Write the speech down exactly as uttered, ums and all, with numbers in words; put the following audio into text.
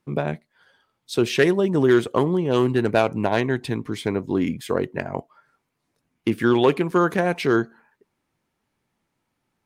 back. So Shea Langeliers is only owned in about nine or ten percent of leagues right now. If you're looking for a catcher,